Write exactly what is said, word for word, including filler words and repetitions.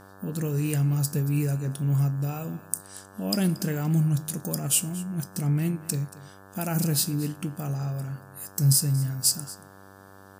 otro día más de vida que tú nos has dado. Ahora entregamos nuestro corazón, nuestra mente, para recibir tu palabra, esta enseñanza.